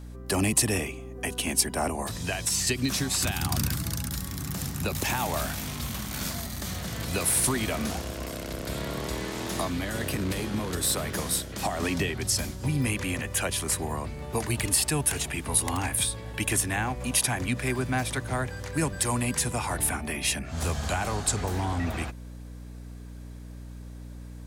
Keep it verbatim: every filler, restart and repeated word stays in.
Donate today at cancer dot org. That signature sound, the power, the freedom. American-made motorcycles, Harley-Davidson. We may be in a touchless world, but we can still touch people's lives. Because now, each time you pay with MasterCard, we'll donate to the Heart Foundation. The battle to belong begins.